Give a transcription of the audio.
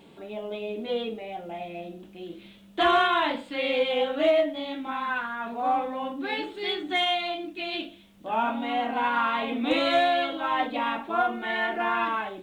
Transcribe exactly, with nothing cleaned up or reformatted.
Милий мій миленький, та сили нема, голуби сизенький, помирай, мила, я помирай.